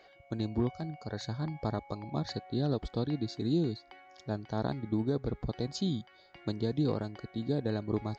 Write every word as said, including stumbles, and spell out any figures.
menimbulkan keresahan para penggemar setia love story di Sirius lantaran diduga berpotensi menjadi orang ketiga dalam rumah